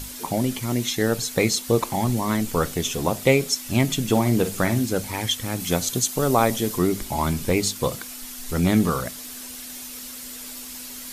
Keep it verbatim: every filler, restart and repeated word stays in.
Colony County Sheriff's Facebook online for official updates and to join the Friends of Hashtag Justice for Elijah group on Facebook. Remember,